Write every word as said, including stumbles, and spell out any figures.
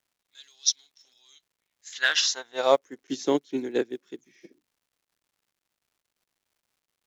Malheureusement pour eux, Slash s'avéra plus puissant qu'ils ne l'avaient prévu.